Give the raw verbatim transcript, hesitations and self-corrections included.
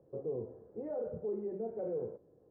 तो ये अर्थ कोई ये न करो